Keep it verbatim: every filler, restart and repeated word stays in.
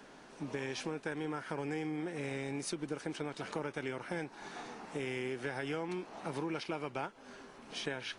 בשמונת הימים האחרונים ניסו בדרכים שונות לחקור את אליאור חן, והיום עברו לשלב הבא,